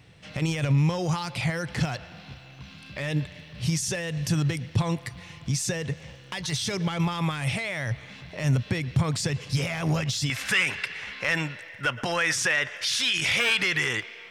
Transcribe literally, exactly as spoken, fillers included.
and he had a mohawk haircut. And he said to the big punk, he said, I just showed my mom my hair. And the big punk said, yeah, what'd she think? And the boy said, she hated it.